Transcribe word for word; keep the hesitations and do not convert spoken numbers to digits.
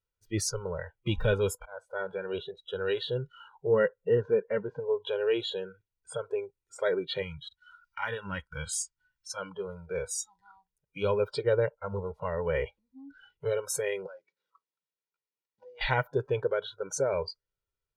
be similar because it was passed down generation to generation, or is it every single generation something slightly changed? I didn't like this, so I'm doing this. Uh-huh. We all live together, I'm moving far away. Mm-hmm. You know what I'm saying? Like, they have to think about it themselves.